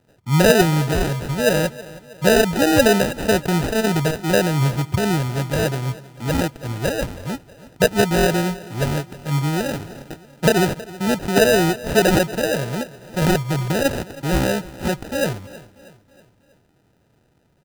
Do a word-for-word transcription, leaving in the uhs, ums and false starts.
knowing that exists, they're genuinely not so concerned about learning his opinion regarding limit and learning, but regarding limit and learning. That is, which way should I turn to have the best limit return?